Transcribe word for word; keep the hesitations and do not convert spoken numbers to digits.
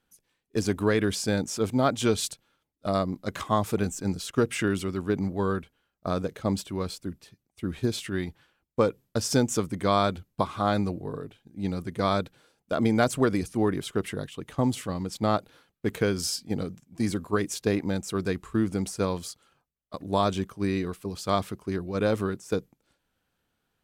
is a greater sense of not just um, a confidence in the Scriptures or the written word uh, that comes to us through t- through history, but a sense of the God behind the word. You know, the God. I mean, that's where the authority of Scripture actually comes from. It's not because, you know, these are great statements or they prove themselves logically or philosophically or whatever. It's that